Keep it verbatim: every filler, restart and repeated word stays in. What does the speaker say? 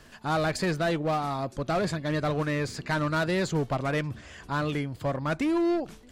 a l'accés d'aigua potable. S'han canviat algunes canonades, ho parlarem en l'informatiu.